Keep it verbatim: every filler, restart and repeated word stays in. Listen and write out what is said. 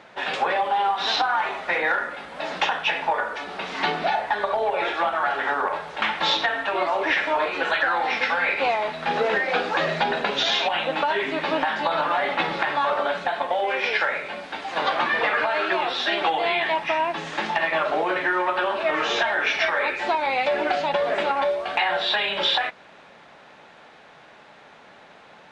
Well, now, side fair, touch a quarter. And the boys run around the girl. Step to an ocean wave and the girl's tray. Swing, that's for the right, and for the left, and the boy's tray. Everybody do a single hinge. And I got a boy and a girl in the middle, there's center's tray. I'm sorry, I didn't check this off. And the same section.